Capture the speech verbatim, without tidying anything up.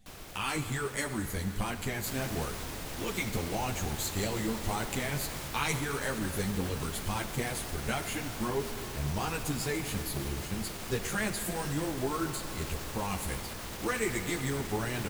I Hear Everything Podcast Network. Looking to launch or scale your podcast? I Hear Everything delivers podcast production, growth, and monetization solutions that transform your words into profit. Ready to give your brand